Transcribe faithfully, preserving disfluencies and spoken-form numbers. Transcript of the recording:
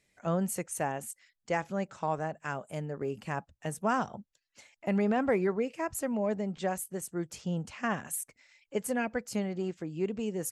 own success, definitely call that out in the recap as well. And remember, your recaps are more than just this routine task. It's an opportunity for you to be this